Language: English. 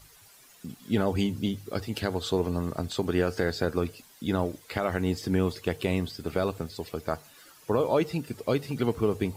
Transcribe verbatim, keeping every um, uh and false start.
you know, he, he I think Kev O'Sullivan and, and somebody else there said, like, you know, Kelleher needs to move to get games to develop and stuff like that. But I, I think I think Liverpool have been